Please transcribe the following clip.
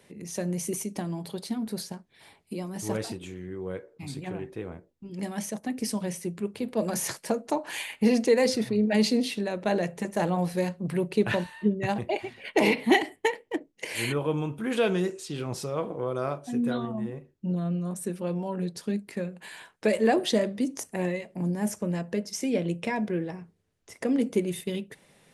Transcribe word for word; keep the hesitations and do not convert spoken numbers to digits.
Et ça nécessite un entretien, tout ça. Et il y en a Ouais, certains, c'est du... Ouais, en il y en a, sécurité, ouais. il y en a certains qui sont restés bloqués pendant un certain temps. Et j'étais là, j'ai fait, imagine, je suis là-bas, la tête à l'envers, bloquée pendant une heure. Je ne remonte plus jamais si j'en sors. Voilà, Ah c'est non, terminé. non, non, c'est vraiment le truc. euh, ben, là où j'habite, euh, on a ce qu'on appelle, tu sais, il y a les câbles là. C'est comme les téléphériques.